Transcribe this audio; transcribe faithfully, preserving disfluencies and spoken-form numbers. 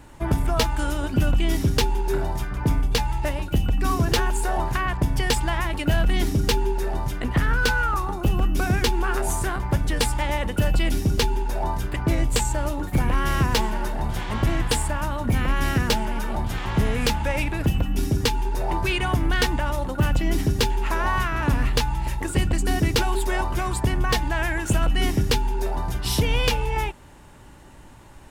So good looking. Hey, going hot, so hot, just like an oven. And I'll burn myself, I just had to touch it. But it's so fine, and it's all mine. Hey, baby, and we don't mind all the watching. Hi, cause if they study close, real close, they might learn something. She